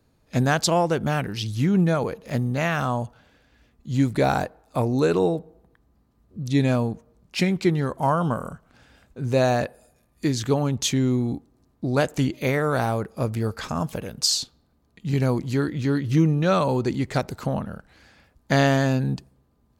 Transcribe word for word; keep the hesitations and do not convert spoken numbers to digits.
And that's all that matters. You know it. And now you've got a little, you know, chink in your armor that is going to let the air out of your confidence. You know, you're, you're, you know that you cut the corner. And